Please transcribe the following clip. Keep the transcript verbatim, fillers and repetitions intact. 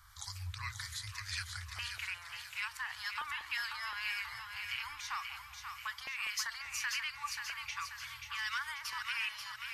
control che existe de ese aspecto. Increíble. Yo, hasta, yo también, yo, yo, eh, es un shock. Cualquier, eh, salir, salir de Cuba se tiene un shock. Y además de eso, eh,